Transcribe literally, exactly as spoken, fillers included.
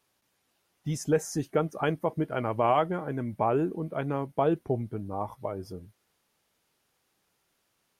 Dies lässt sich ganz einfach mit einer Waage, einem Ball und einer Ballpumpe nachweisen.